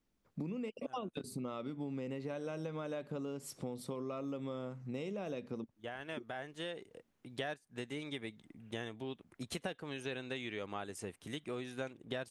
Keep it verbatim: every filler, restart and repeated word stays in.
Bunu neye Yani bağlıyorsun abi? Bu menajerlerle mi alakalı, sponsorlarla mı? Neyle alakalı? Yani bence ger dediğin gibi yani bu iki takım üzerinde yürüyor maalesef ki lig. O yüzden